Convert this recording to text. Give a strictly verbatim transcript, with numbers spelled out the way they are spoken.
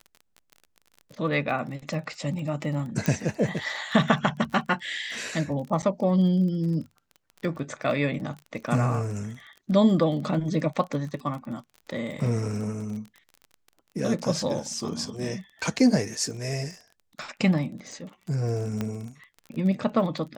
それがめちゃくちゃ苦手なんですよね。なんかもうパソコンよく使うようになってかうら、ん。どんどん漢字がパッと出てこなくなっうて、ん。いそや、れこ確かにそ、そうあですよのね。ね、書けないですよね。書けないんですよ。うん。読み方もちょっと